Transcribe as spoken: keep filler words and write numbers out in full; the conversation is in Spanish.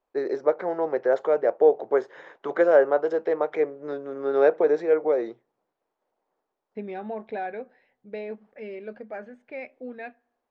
e- es bacano uno meter las cosas de a poco. Pues tú que sabes más de ese tema, que no, no, no no me puedes decir algo ahí. Sí, mi amor, claro. Ve, eh, lo que pasa es que una